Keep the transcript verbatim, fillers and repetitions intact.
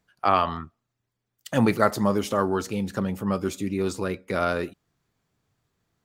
Um, and we've got some other Star Wars games coming from other studios like uh,